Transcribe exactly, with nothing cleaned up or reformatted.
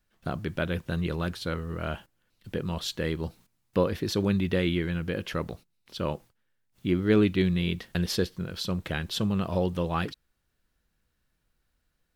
That'd be better. Then your legs are uh, a bit more stable. But if it's a windy day, you're in a bit of trouble. So you really do need an assistant of some kind, someone that holds the lights.